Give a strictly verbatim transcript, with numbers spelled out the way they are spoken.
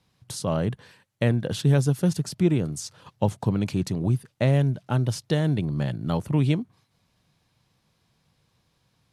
side, and she has a first experience of communicating with and understanding men. Now, through him,